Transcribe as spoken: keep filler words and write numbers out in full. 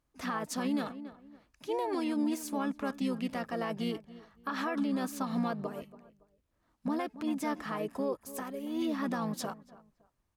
थाहा छैन किन म यो मिस वर्ल्ड प्रतियोगिताका लागि आहार लिन सहमत भएँ। मलाई पिज्जा खाएको साह्रै याद आउँछ।